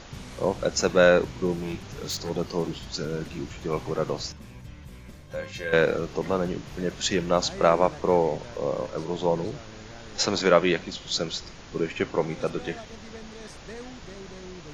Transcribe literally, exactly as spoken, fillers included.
Jo, E C B budou mít z toho, toho Rusky určitě velkou radost. Takže tohle není úplně příjemná zpráva pro uh, eurozónu. Jsem zvědavý, jakým způsobem se to bude ještě promítat do těch